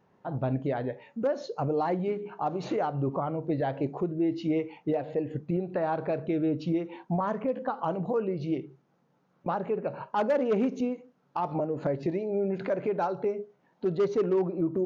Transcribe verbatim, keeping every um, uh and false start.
बन के आ जाए। बस अब लाइए, अब इसे आप दुकानों पे जाके खुद बेचिए या सेल्फ टीम तैयार करके बेचिए, मार्केट का अनुभव लीजिए। मार्केट का अगर यही चीज़ आप मैन्युफैक्चरिंग यूनिट करके डालते तो जैसे लोग यूट्यूब